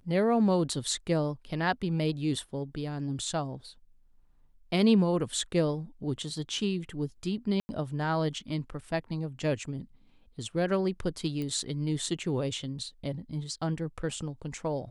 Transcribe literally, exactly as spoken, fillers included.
Narrow modes of skill cannot be made useful beyond themselves. Any mode of skill which is achieved with deepening of knowledge and perfecting of judgment is readily put to use in new situations and is under personal control.